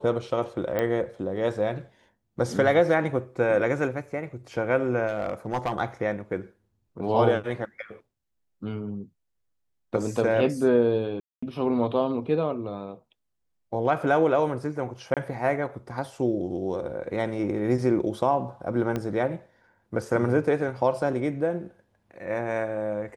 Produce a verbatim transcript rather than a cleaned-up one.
كنت بشتغل في الأجازة في الأجازة يعني. بس في مم. الأجازة يعني كنت الأجازة اللي فاتت يعني كنت شغال آه، في مطعم أكل يعني وكده. الحوار واو. يعني كان حلو. مم. طب انت بس آه، بتحب بس بتحب شغل المطاعم وكده ولا؟ والله في الأول أول ما نزلت ما كنتش فاهم في حاجة، وكنت حاسه آه، يعني ريزل وصعب قبل ما أنزل يعني. بس لما مم. نزلت لقيت إن الحوار سهل جدا. آه،